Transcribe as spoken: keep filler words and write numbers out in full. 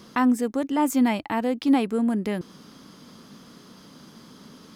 आं जोबोद लाजिनाय आरो गिनायबो मोन्दों।